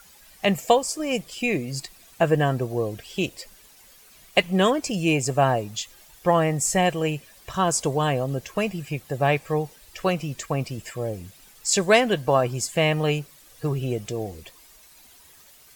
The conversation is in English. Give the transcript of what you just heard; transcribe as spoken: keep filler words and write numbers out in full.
and falsely accused of an underworld hit. At ninety years of age, Brian sadly passed away on the twenty-fifth of April twenty twenty-three, surrounded by his family, who he adored.